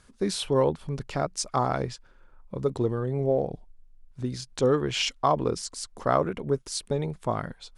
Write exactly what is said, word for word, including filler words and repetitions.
they swirled from the cat's eyes of the glimmering wall. These dervish obelisks crowded with spinning fires,